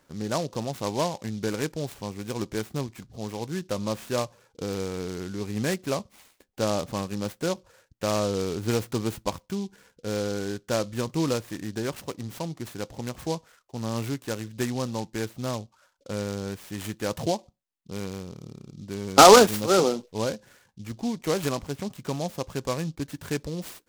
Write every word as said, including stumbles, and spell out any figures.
Mais là, on commence à avoir une belle réponse. Enfin, je veux dire, le P S Now où tu le prends aujourd'hui, t'as Mafia, euh, le remake là, t'as, enfin un remaster, t'as euh, The Last of Us Partout, euh, t'as bientôt là, c'est, et d'ailleurs je crois, il me semble que c'est la première fois qu'on a un jeu qui arrive Day One dans le P S Now, euh, c'est G T A trois. Euh, de, ah ouais, ouais, ouais. Ouais. Du coup, tu vois, j'ai l'impression qu'ils commencent à préparer une petite réponse